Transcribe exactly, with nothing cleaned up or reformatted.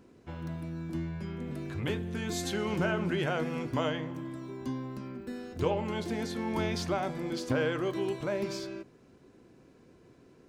Commit this to memory and mind. Dawn is this wasteland, this terrible place.